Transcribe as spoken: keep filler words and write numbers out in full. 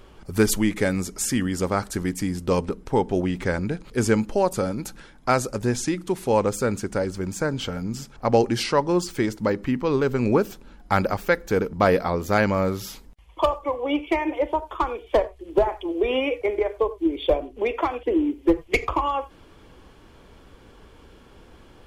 This weekend's series of activities, dubbed Purple Weekend, is important as they seek to further sensitize Vincentians about the struggles faced by people living with and affected by Alzheimer's. Purple Weekend is a concept that we in the association, we conceived because